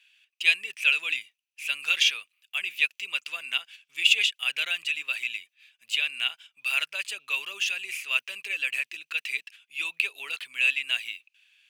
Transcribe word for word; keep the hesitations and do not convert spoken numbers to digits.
त्यांनी चळवळी, संघर्ष आणि व्यक्तिमत्वांना विशेष आदरांजली वाहिली, ज्यांना भारताच्या गौरवशाली स्वातंत्र्य लढ्यातील कथेत योग्य ओळख मिळाली नाही.